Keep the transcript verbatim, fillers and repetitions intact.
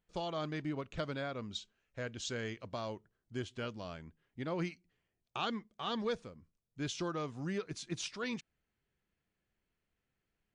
thought on maybe what Kevin Adams had to say about this deadline. You know, he, I'm, I'm with him. This sort of real, it's, it's strange.